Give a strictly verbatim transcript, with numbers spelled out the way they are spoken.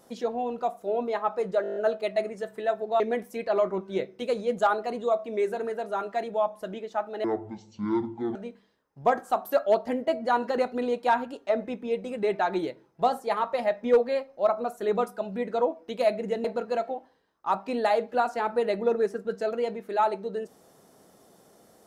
हो उनका फॉर्म यहाँ पे जनरल कैटेगरी से फिलअप होगा, पेमेंट सीट अलॉट होती है। ठीक है, ये जानकारी जो आपकी मेजर मेजर जानकारी वो आप सभी के साथ मैंने शेयर कर दी। बट सबसे ऑथेंटिक जानकारी अपने लिए क्या है कि एमपीपीएटी की डेट आ गई है। बस यहाँ पे हैप्पी हो गए और अपना सिलेबस कंप्लीट करो। ठीक है, एग्री जनरेट करके रखो। आपकी लाइव क्लास यहाँ पे रेगुलर बेसिस पे चल रही है, अभी फिलहाल एक दो दिन